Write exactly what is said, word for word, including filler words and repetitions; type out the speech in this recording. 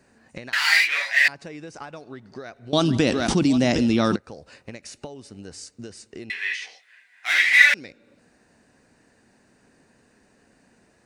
And I, I tell you this, I don't regret one bit putting that in the article and exposing this, this individual. Are you hearing me?